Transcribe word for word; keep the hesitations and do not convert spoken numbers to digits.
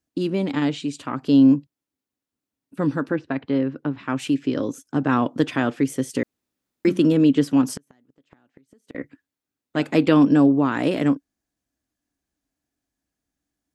even as she's talking from her perspective of how she feels about the child-free sister, everything in me just wants to side with the child-free sister. Like, I don't know why. I don't